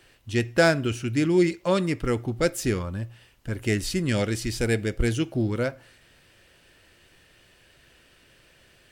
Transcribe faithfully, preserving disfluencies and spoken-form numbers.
gettando su di lui ogni preoccupazione, perché il Signore si sarebbe preso cura